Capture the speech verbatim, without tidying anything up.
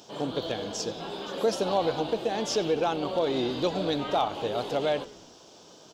competenze. Queste nuove competenze verranno poi documentate attraverso